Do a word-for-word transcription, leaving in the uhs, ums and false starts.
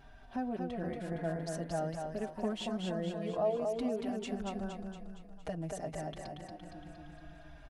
I wouldn't hurry for her, said Dolly, but of course you'll hurry. You always do, don't you, Papa? Then they sat down.